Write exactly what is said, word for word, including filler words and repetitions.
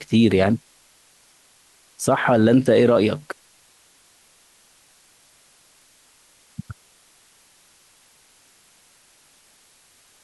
كتير يعني. صح ولا انت ايه رأيك؟